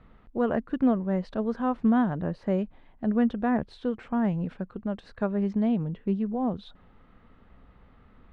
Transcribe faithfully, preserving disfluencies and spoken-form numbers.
Well, I could not rest. I was half mad, I say, and went about, still trying if I could not discover his name and who he was.